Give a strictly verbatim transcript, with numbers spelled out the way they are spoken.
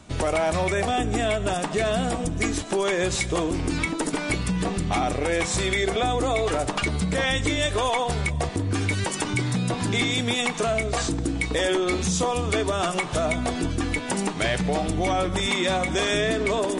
Para no de mañana ya dispuesto a recibir la aurora que llegó, y mientras el sol levanta me pongo al día de lo